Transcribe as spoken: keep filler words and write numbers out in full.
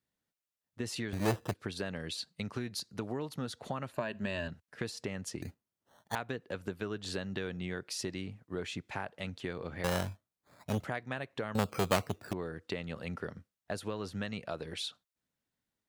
This year's list of presenters includes the world's most quantified man, Chris Dancy, abbot of the Village Zendo in New York City, Roshi Pat Enkyo O'Hara, and pragmatic Dharma provocateur Daniel Ingram, as well as many others.